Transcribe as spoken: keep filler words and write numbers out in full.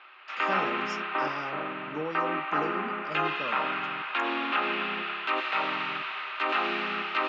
Colours are royal blue and gold.